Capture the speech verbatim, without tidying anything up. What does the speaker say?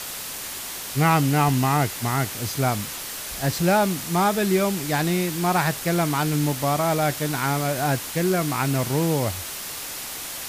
نعم نعم معك معك اسلام. اسلام ما باليوم يعني ما راح اتكلم عن المباراة، لكن اتكلم عن الروح.